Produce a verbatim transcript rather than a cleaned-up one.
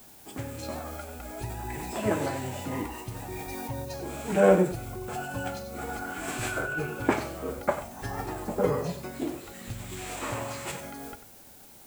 Udah, udah.